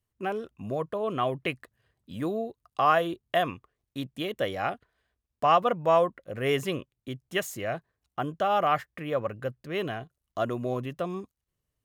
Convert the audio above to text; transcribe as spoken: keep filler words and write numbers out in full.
International Motonautique you I M इत्येतया powerboat raising इत्यस्य अन्ताराष्ट्रियवर्गत्वेन अनुमोदितम्।